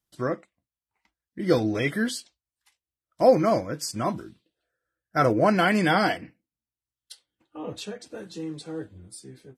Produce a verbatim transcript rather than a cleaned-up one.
Westbrook. Here you go, Lakers. Oh, no, it's numbered. Out of one ninety-nine. Oh, check that James Harden. Let's see if it